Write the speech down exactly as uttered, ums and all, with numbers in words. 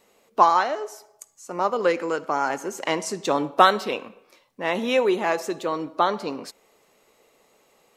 Buyers, some other legal advisors, and Sir John Bunting. Now here we have Sir John Bunting's